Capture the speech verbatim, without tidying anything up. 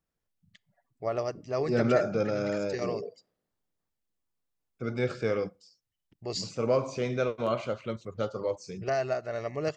ولو لو انت يا مش عايز لا ده انا. اديك اختيارات. طب اديني اختيارات. بص. بس اربعة وتسعين ده انا ما اعرفش افلام في بتاعت اربعة وتسعين. لا لا، ده انا لما اقول لك